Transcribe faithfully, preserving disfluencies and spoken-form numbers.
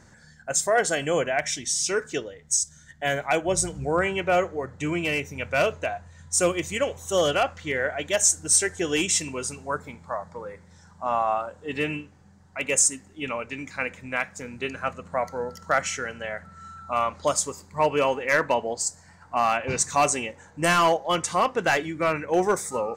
As far as I know, it actually circulates, and I wasn't worrying about it or doing anything about that. So if you don't fill it up here, I guess the circulation wasn't working properly. Uh, it didn't, I guess, it, you know, it didn't kind of connect and didn't have the proper pressure in there. Um, plus, with probably all the air bubbles, uh, it was causing it. Now, on top of that, you got an overflow.